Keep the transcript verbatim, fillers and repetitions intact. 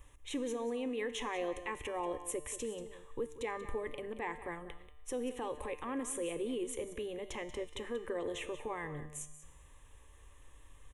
She was only a mere child, after all, at sixteen, with Downport in the background, so he felt quite honestly at ease in being attentive to her girlish requirements.